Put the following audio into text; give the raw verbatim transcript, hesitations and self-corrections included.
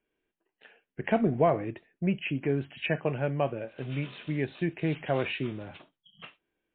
Becoming worried, Michi goes to check on her mother and meets Ryosuke Kawashima.